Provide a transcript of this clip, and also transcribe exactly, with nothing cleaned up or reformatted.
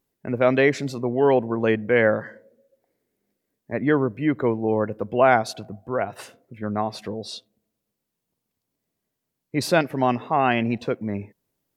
and the foundations of the world were laid bare. At your rebuke, O Lord, at the blast of the breath of your nostrils. He sent from on high, and he took me.